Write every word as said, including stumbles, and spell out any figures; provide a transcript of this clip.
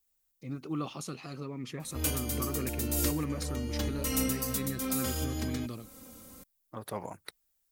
يعني انت تقول لو حصل حاجه، طبعا مش هيحصل حاجه للدرجه، لكن اول ما يحصل المشكله تلاقي الدنيا اتقلبت مية وتمانين درجه. اه طبعا.